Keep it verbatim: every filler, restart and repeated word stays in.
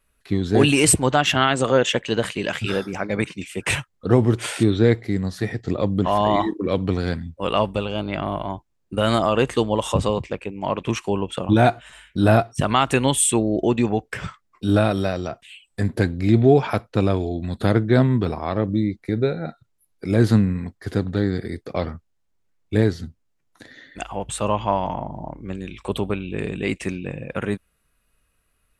قول لي كيوزاكي. اسمه ده عشان انا عايز اغير شكل دخلي الاخيره دي، عجبتني الفكره. روبرت كيوزاكي، نصيحة الأب الفقير اه، والأب الغني. والاب الغني، اه اه. ده انا قريت له ملخصات لكن ما قريتوش كله بصراحه. لا لا سمعت نص واوديو بوك. لا لا لا، انت تجيبه حتى لو مترجم بالعربي كده، لازم الكتاب ده يتقرا، لازم. لا هو بصراحه من الكتب اللي لقيت ال- الريت